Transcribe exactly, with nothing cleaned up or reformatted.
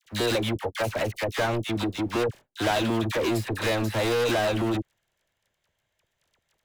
Dia lagi fokus kat ais kacang, tiba-tiba lalu dekat Instagram saya, lalu